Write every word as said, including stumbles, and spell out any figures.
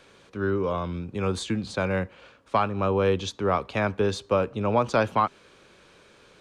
through, um, you know, the student center, finding my way just throughout campus. But, you know, once I find